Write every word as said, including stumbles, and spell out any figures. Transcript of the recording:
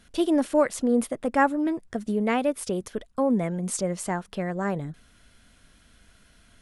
Taking the forts means that the government of the United States would own them instead of South Carolina.